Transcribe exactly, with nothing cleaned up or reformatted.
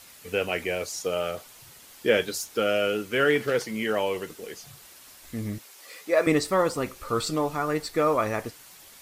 of them, I guess. Uh, yeah, just uh, very interesting year all over the place. Mm-hmm. Yeah, I mean, as far as like personal highlights go, I have to